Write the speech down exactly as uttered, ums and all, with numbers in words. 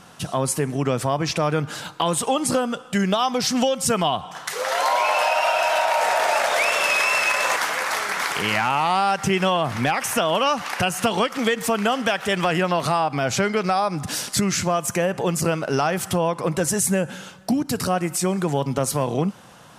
aus dem Rudolf-Habe-Stadion, aus unserem dynamischen Wohnzimmer. Ja, Tino, merkst du, oder? Das ist der Rückenwind von Nürnberg, den wir hier noch haben. Schönen guten Abend zu Schwarz-Gelb, unserem Live-Talk. Und das ist eine gute Tradition geworden, dass wir rund